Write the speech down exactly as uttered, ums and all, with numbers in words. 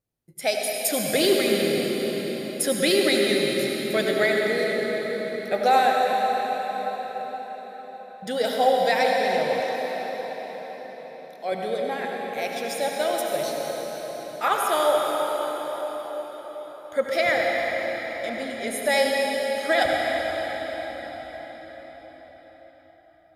It takes to be reused, to be reused for the greater good of God. Do it hold value in your life? Or do it not? Ask yourself those questions. Also, prepare and be and stay prepped